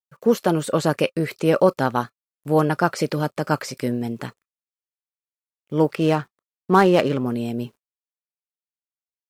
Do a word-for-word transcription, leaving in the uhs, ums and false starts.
Kustannusosakeyhtiö Otava vuonna kaksituhattakaksikymmentä. Lukija Maija Ilmoniemi.